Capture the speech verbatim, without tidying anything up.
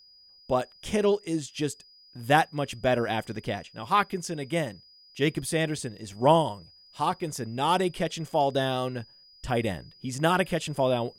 But Kittle is just that much better after the catch. Now, Hockenson, again, Jacob Sanderson is wrong. Hockenson, not a catch and fall down tight end. He's not a catch and fall down